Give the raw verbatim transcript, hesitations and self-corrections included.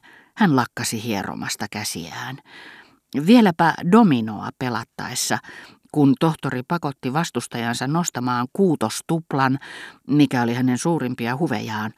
Hän lakkasi hieromasta käsiään. Vieläpä dominoa pelattaessa, kun tohtori pakotti vastustajansa nostamaan kuutostuplan, mikä oli hänen suurimpia huvejaan,